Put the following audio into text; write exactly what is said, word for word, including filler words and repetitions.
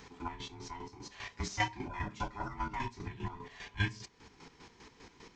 information sentence. The second part you're going to get to video is